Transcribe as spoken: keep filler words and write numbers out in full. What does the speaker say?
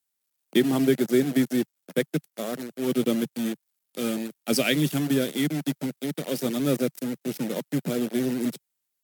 Eben haben wir gesehen, wie sie weggetragen wurde, damit die, ähm, also eigentlich haben wir ja eben die konkrete Auseinandersetzung zwischen der Occupy-Bewegung und